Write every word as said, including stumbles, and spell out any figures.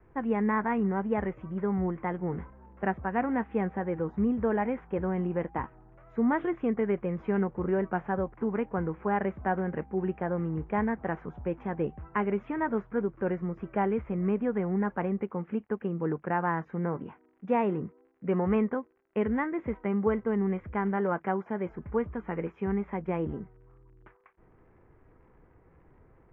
sabía nada y no había recibido multa alguna. Tras pagar una fianza de dos mil dólares quedó en libertad. Su más reciente detención ocurrió el pasado octubre cuando fue arrestado en República Dominicana tras sospecha de agresión a dos productores musicales en medio de un aparente conflicto que involucraba a su novia, Yailin. De momento, Hernández está envuelto en un escándalo a causa de supuestas agresiones a Yailin.